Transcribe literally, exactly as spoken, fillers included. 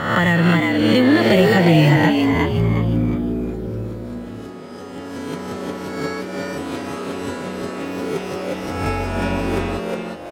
para armar de una pareja de edad.